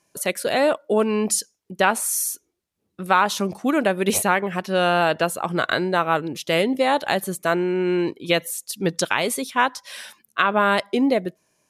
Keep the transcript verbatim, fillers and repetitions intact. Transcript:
sexuell und das war schon cool und da würde ich sagen, hatte das auch einen anderen Stellenwert, als es dann jetzt mit dreißig hat. Aber in der Beziehung